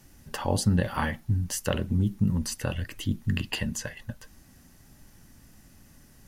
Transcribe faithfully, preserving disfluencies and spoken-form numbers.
tausende alten Stalagmiten und Stalaktiten gekennzeichnet.